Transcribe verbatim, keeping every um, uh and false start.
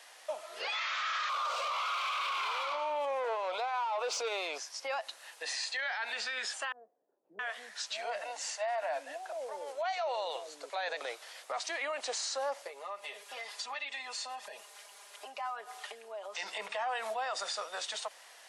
Oh, now this is... Stuart. This is Stuart and this is... Sarah. Stuart and Sarah, they've come from Wales to play the game. Now, Stuart, you're into surfing, aren't you? Yeah. So where do you do your surfing? In Gower, in Wales. In, in Gower, in Wales. There's, there's just a...